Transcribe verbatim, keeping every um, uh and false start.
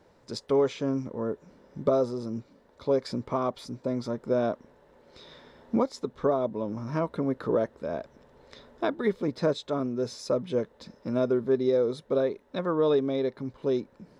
distortion, or it buzzes and clicks and pops and things like that. What's the problem, and how can we correct that? I briefly touched on this subject in other videos, but I never really made a complete